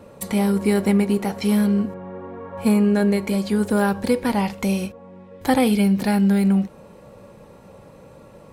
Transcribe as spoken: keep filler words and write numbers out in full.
este audio de meditación en donde te ayudo a prepararte para ir entrando en un